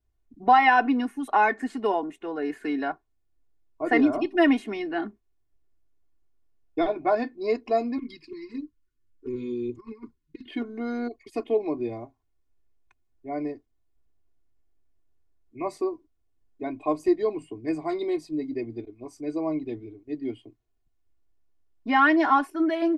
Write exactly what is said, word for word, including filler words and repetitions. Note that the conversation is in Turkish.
Bayağı bir nüfus artışı da olmuş dolayısıyla. Hadi Sen hiç ya. gitmemiş miydin? Yani ben hep niyetlendim gitmeyi. Ee, ama bir türlü fırsat olmadı ya. Yani nasıl? Yani tavsiye ediyor musun? Ne, hangi mevsimde gidebilirim? Nasıl, ne zaman gidebilirim? Ne diyorsun? Yani aslında en